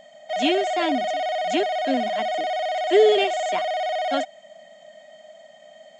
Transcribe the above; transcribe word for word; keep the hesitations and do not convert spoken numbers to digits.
じゅうさんじじゅっぷん発普通列車